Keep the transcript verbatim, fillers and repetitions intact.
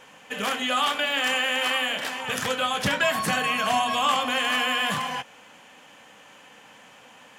دنیامه به خدا که بهترین آقامه.